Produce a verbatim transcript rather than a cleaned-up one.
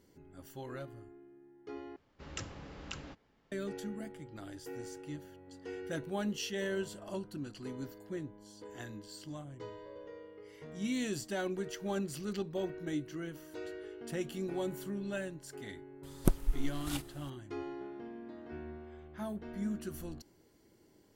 forever. Fail to recognize this gift that one shares ultimately with quince and slime. Years down which one's little boat may drift, taking one through landscapes beyond time. How beautiful